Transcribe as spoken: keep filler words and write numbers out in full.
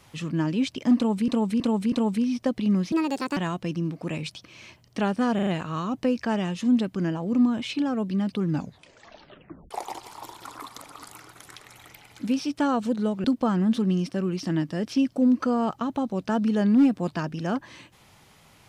Jurnaliști într-o, într-o, într-o, într-o vizită prin uzinele de tratare a apei din București. Tratare a apei care ajunge până la urmă și la robinetul meu. Vizita a avut loc după anunțul Ministerului Sănătății cum că apa potabilă nu e potabilă